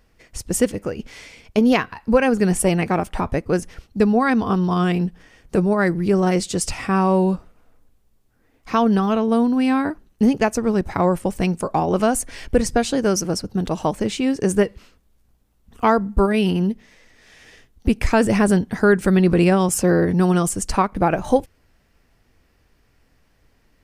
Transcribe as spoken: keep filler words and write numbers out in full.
specifically. And yeah, what I was going to say, and I got off topic, was the more I'm online, the more I realize just how, how not alone we are. I think that's a really powerful thing for all of us, but especially those of us with mental health issues, is that our brain, because it hasn't heard from anybody else or no one else has talked about it, hope